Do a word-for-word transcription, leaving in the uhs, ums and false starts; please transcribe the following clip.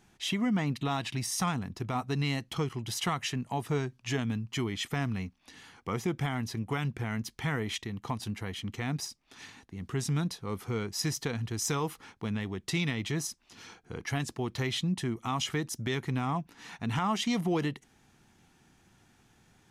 she remained largely silent about the near-total destruction of her German Jewish family. Both her parents and grandparents perished in concentration camps. The imprisonment of her sister and herself when they were teenagers, her transportation to Auschwitz-Birkenau, and how she avoided